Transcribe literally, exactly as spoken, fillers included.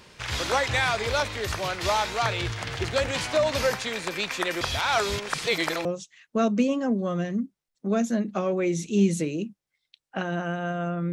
But right now, the illustrious one, Rod Roddy, is going to extol the virtues of each and every... Well, being a woman wasn't always easy. Um,